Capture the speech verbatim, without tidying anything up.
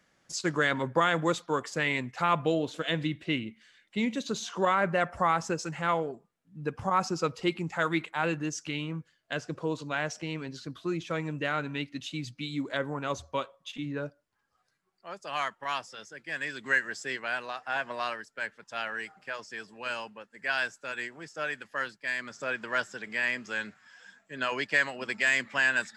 Instagram of Brian Westbrook saying Todd Bowles for M V P. Can you just describe that process and how the process of taking Tyreek out of this game as opposed to last game and just completely shutting him down and make the Chiefs beat you, everyone else but Cheetah? Oh, it's a hard process. Again, he's a great receiver. I, had a lot, I have a lot of respect for Tyreek and Kelsey as well, but the guys studied. We studied the first game and studied the rest of the games, and, you know, we came up with a game plan that's